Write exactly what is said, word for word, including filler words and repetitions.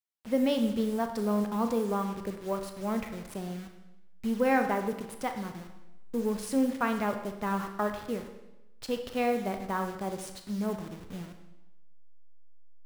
The maiden being left alone all day long, the good dwarfs warned her, saying, "Beware of thy wicked stepmother, who will soon find out that thou art here. Take care that thou lettest nobody in."